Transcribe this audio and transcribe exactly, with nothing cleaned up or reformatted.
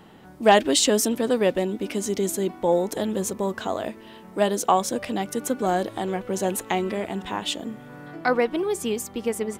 Red was chosen for the ribbon because it is a bold and visible color. Red is also connected to blood and represents anger and passion. Our ribbon was used because it was